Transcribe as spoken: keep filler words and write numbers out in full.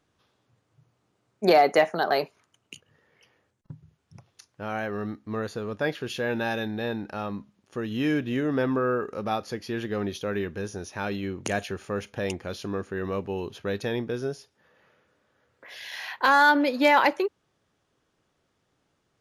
Yeah, definitely. All right, Marissa. Well, thanks for sharing that. And then um, for you, do you remember about six years ago when you started your business, how you got your first paying customer for your mobile spray tanning business? Um, yeah, I think